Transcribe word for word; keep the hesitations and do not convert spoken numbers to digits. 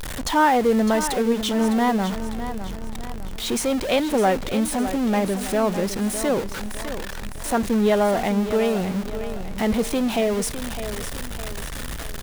attired in the most original manner. She seemed enveloped in something made of velvet and silk, something yellow and green, and her thin hair was